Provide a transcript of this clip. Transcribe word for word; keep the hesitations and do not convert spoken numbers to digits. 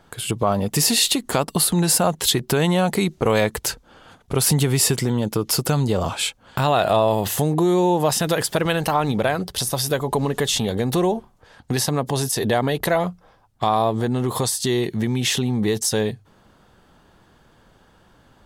Každopádně, ty jsi ještě Kat osmdesát tři, to je nějaký projekt. Prosím tě, vysvětli mě to, co tam děláš? Hele, uh, funguju vlastně to experimentální brand, představ si to jako komunikační agenturu, kdy jsem na pozici ideamakera a v jednoduchosti vymýšlím věci